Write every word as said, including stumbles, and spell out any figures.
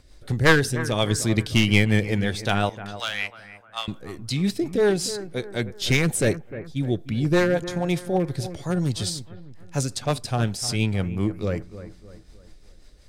comparisons, obviously, to Keegan in, in their style of play. Um, do you think there's a, a chance that he will be there at twenty-four? Because part of me just has a tough time seeing him move, like